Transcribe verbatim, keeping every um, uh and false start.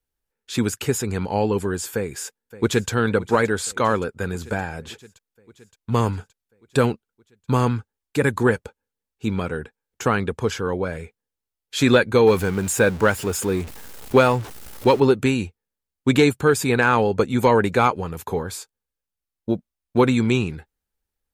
She was kissing him all over his face, which had turned a brighter scarlet than his badge. "Mum, don't, Mum, get a grip," he muttered, trying to push her away. She let go of him and said breathlessly, "Well, what will it be? We gave Percy an owl, but you've already got one, of course." "W- what do you mean?"